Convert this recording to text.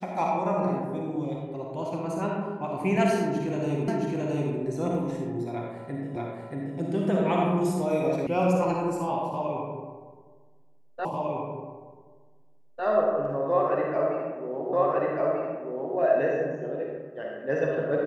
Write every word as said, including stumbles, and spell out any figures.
باشجّع كورة من ألفين وتلتاشر مثلًا آه، في نفس المشكلة دايمًا، المشكلة دايمًا بالنسبة لك الفلوس أنت أنت أنتم إمتى بقى معاكم فلوس طيب عشان لا بصراحة النادي صعب، صعب أوي. صعب أوي. لأ، الموضوع غريب أوي، وهو غريب أوي، وهو لازم الزمالك يعني لازم خلّي بالك